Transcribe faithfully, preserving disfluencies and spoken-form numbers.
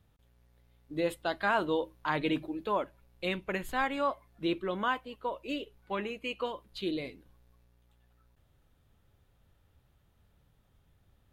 Destacado agricultor, empresario, diplomático y político chileno.